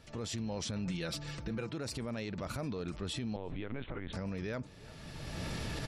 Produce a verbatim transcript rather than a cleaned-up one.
próximos días. Temperaturas que van a ir bajando el próximo viernes, para que se hagan una idea.